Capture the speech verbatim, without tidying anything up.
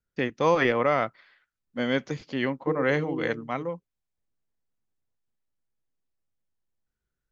y todo, y ahora me metes que John Connor es el malo.